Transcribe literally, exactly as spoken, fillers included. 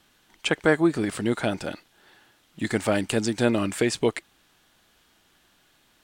Check back weekly for new content. You can find Kensington on Facebook